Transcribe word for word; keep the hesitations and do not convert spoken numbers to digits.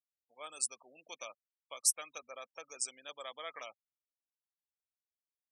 افغان زده کوونکو ته پاکستان ته د راتګ زمینه برابره کړه.